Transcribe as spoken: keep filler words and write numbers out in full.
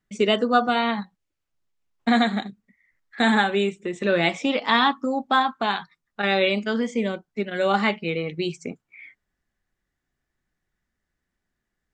Decir a tu papá. ¿Viste? Se lo voy a decir a tu papá para ver entonces si no, si no lo vas a querer, ¿viste?